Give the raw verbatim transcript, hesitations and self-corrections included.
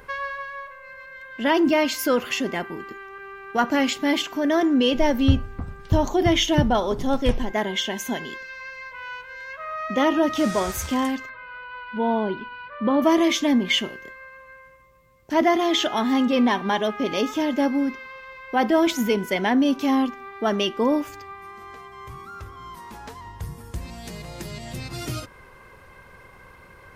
رنگش سرخ شده بود و پشت پشت کنان می دوید تا خودش را به اتاق پدرش رسانید. در را که باز کرد، وای، باورش نمی شد. پدرش آهنگ نغمه را پلی کرده بود و داشت زمزمه می کرد و می گفت